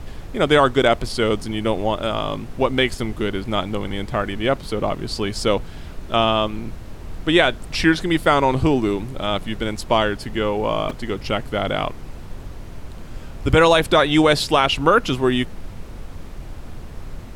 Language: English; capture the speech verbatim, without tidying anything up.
you know, they are good episodes, and you don't want, um, what makes them good is not knowing the entirety of the episode, obviously. So, um, but yeah, Cheers can be found on Hulu, uh, if you've been inspired to go, uh, to go check that out. The better life dot U S slash merch is where you